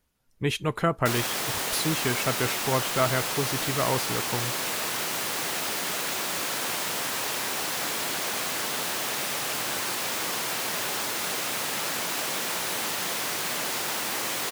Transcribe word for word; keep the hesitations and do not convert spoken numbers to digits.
Nicht nur körperlich, auch psychisch hat der Sport daher positive Auswirkungen.